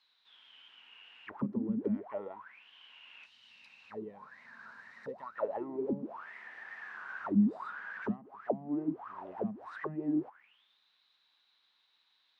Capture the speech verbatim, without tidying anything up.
Put the lid back on. I uh, take out the handle. I just drop the phone in, I drop the screen.